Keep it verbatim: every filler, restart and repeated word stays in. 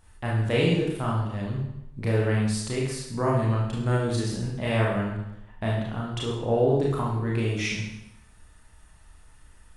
And they that found him, gathering sticks, brought him unto Moses and Aaron, and unto all the congregation.